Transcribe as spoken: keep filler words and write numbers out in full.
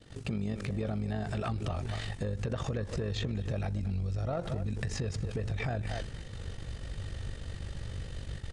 كميات كبيرة من الأمطار. تدخلات شملت العديد من الوزارات، وبالأساس بطبيعة الحال